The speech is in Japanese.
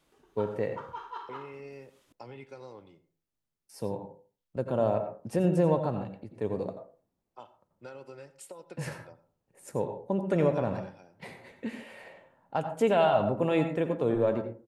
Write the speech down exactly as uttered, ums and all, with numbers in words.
こうやって。えー、アメリカなのに。そう。だから、全然わかんない。言ってることが。あ、なるほどね。伝わってこないんだ。そう。本当にわからない。はいはいはい。あっちが僕の言ってることを言わり